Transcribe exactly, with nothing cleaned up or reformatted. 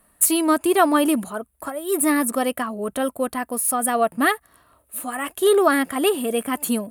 श्रीमती र मैले भर्खरै जाँच गरेका होटल कोठाको सजावटमा फराकिलो आँखाले हेरेका थियौँ।